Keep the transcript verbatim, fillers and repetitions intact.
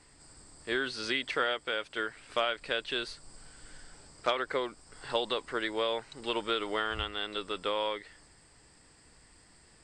Here's the Z-Trap after five catches. Powder coat held up pretty well. A little bit of wearing on the end of the dog.